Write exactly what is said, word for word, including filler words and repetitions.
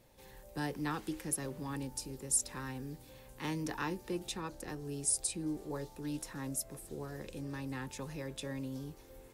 but not because I wanted to this time. And I've big chopped at least two or three times before in my natural hair journey.